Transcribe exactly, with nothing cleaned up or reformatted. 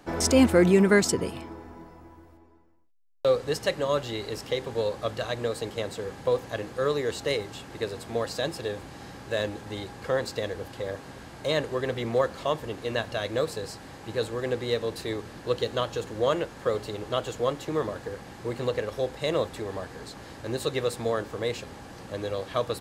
Stanford University. So this technology is capable of diagnosing cancer both at an earlier stage, because it's more sensitive than the current standard of care, and we're going to be more confident in that diagnosis because we're going to be able to look at not just one protein, not just one tumor marker, but we can look at a whole panel of tumor markers, and this will give us more information, and it'll help us